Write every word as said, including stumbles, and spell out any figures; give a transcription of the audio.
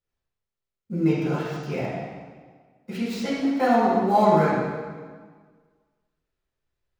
Métraillé. If you've seen the film War Room,